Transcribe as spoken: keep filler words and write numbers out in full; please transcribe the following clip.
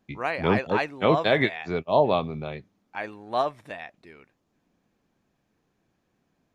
Right. No, I, I no love negatives that. at all on the night. I love that, dude.